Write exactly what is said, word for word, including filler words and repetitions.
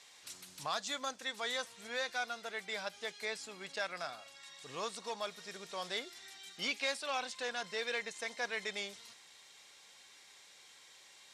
మాజీ మంత్రి వైఎస్ వివేకానంద రెడ్డి హత్య కేసు విచారణ రోజుకో మలుపు తిరుగుతోంది. ఈ కేసులో అరెస్ట్ అయిన దేవిరెడ్డి శంకర్ రెడ్డిని